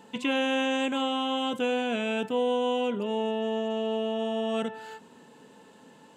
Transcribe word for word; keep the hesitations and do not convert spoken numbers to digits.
llena de dolor.